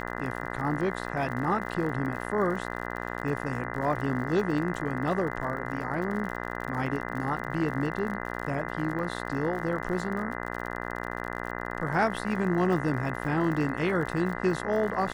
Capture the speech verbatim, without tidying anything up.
If the convicts had not killed him at first, if they had brought him living to another part of the island, might it not be admitted that he was still their prisoner? Perhaps even one of them had found in Ayrton his old